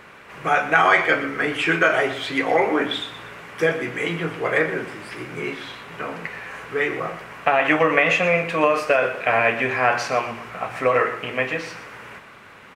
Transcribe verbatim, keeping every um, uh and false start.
But now I can make sure that I see always third dimensions, whatever this thing is, you know, very well. Uh, you were mentioning to us that uh, you had some uh, Flutter images.